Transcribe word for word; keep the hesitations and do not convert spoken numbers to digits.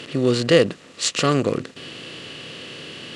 He was dead, strangled.